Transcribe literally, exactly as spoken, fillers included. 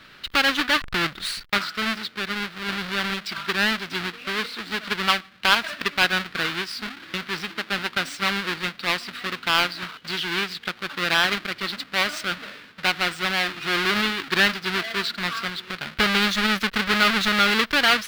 para ajudar todos. Nós estamos esperando um volume realmente grande de recursos e o tribunal está se preparando para isso, inclusive para a convocação eventual, se for o caso, de juízes para cooperarem, para que a gente possa dar vazão ao volume grande de recursos que nós estamos esperando. Também o juiz do Tribunal Regional Eleitoral